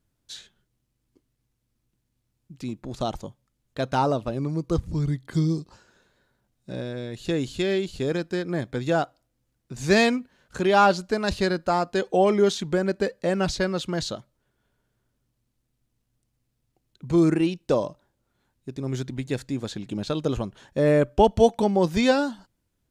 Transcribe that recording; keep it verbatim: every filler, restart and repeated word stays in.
Τι, πού θα έρθω. Κατάλαβα, είναι μεταφορικό. Ε, hey, hey, χαίρετε. Ναι, παιδιά, δεν χρειάζεται να χαιρετάτε όλοι όσοι μπαίνετε ένας-ένας μέσα. Μπουρίτο. Γιατί νομίζω ότι μπήκε αυτή η Βασιλική μέσα, αλλά τέλος πάντων. Ε, πω πω κομμωδία.